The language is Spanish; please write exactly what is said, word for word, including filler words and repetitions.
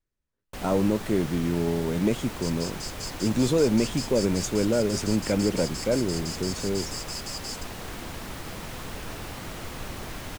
a uno que vivió en México, ¿no? Incluso de México a Venezuela debe ser un cambio radical, güey. Entonces,